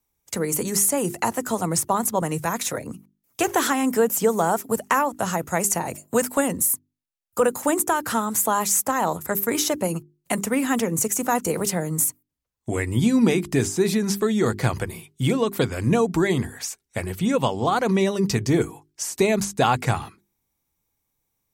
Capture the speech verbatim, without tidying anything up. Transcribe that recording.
Factories that use safe, ethical, and responsible manufacturing. Get the high-end goods you'll love without the high price tag with Quince. Go to quince.com slash style for free shipping and three sixty-five day returns. When you make decisions for your company, you look for the no-brainers. And if you have a lot of mailing to do, Stamps dot com